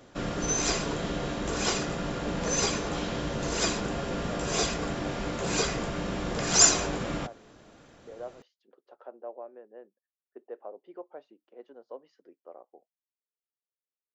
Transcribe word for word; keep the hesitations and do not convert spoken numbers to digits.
네다섯 시쯤 도착한다고 하면은 그때 바로 픽업할 수 있게 해주는 서비스도 있더라고.